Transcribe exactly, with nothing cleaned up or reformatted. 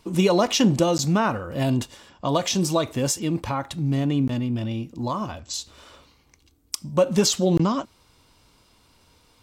The election does matter, and elections like this impact many, many, many lives. But this will not